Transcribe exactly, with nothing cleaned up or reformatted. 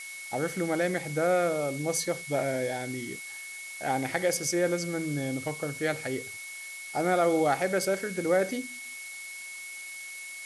عفاف له ملامح ده المصيف بقى يعني، يعني حاجة أساسية لازم ن- نفكر فيها الحقيقة. أنا لو أحب أسافر دلوقتي